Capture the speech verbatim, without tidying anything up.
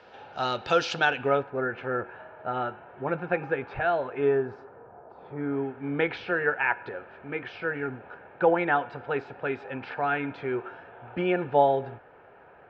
Uh, post-traumatic growth literature, uh, one of the things they tell is to make sure you're active, make sure you're going out to place to place and trying to be involved.